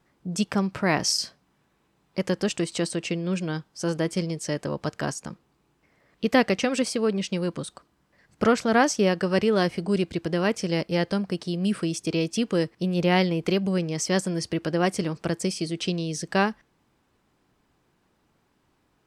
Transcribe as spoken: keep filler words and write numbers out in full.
Decompress. Это то, что сейчас очень нужно создательнице этого подкаста. Итак, о чем же сегодняшний выпуск? В прошлый раз я говорила о фигуре преподавателя и о том, какие мифы и стереотипы и нереальные требования связаны с преподавателем в процессе изучения языка.